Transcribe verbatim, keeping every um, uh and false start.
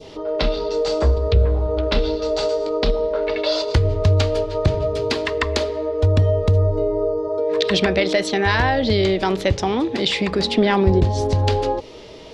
Je m'appelle Tatiana, j'ai vingt-sept ans et je suis costumière modéliste.